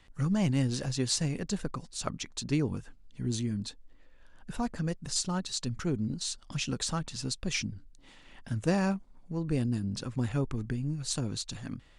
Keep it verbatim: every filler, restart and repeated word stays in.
"Romayne is, as you say, a difficult subject to deal with," he resumed. "If I commit the slightest imprudence, I shall excite his suspicion, and there will be an end of my hope of being of service to him.